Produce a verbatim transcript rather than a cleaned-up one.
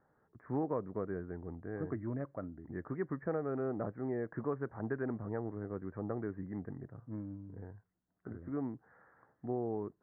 주어가 누가 돼야 되는 건데. 그러니까 윤핵관들이. 예, 그게 불편하면은 나중에 그것에 반대되는 방향으로 해가지고 전당대회에서 이기면 됩니다. 음. 예. 근데 지금 뭐